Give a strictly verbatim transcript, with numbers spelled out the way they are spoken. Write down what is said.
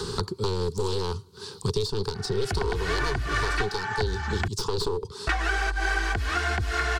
øh, hvor jeg, og det er så en gang til efteråret, hvor jeg har haft en gang i, i, i tres år.